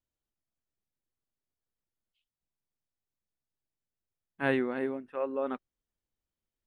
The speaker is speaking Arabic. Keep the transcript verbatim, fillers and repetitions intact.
ايوه ايوه ان شاء الله. انا